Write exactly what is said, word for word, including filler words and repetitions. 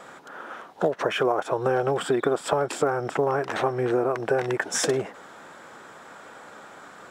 all pressure light on there, and also you've got a side stand light. If I move that up and down you can see